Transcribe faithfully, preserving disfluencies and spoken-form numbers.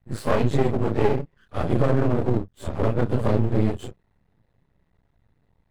File చేయకపోతే అధికారులు మనకు చాలా పెద్ద ఫైన్ వేయచ్చు.